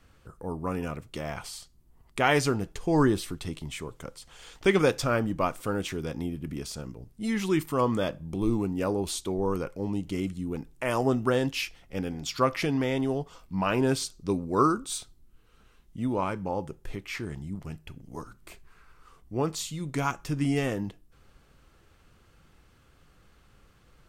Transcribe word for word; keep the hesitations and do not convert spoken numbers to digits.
or running out of gas. Guys are notorious for taking shortcuts. Think of that time you bought furniture that needed to be assembled, usually from that blue and yellow store that only gave you an Allen wrench and an instruction manual minus the words. You eyeballed the picture and you went to work. Once you got to the end,